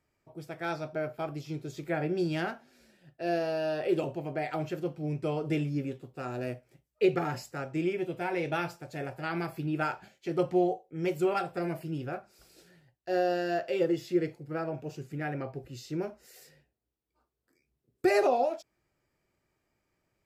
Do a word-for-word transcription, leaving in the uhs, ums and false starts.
questa casa per far disintossicare Mia, eh, e dopo, vabbè, a un certo punto delirio totale. E basta, delirio totale e basta, cioè la trama finiva, cioè dopo mezz'ora la trama finiva, eh, e si recuperava un po' sul finale, ma pochissimo. Però